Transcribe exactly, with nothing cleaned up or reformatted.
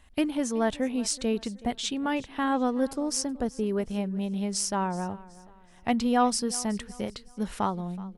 In his letter he stated that she might have a little sympathy with him in his sorrow, and he also sent with it the following.